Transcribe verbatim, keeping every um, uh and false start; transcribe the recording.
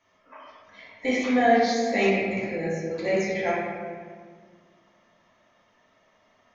This emerged Saint Nicholas would later travel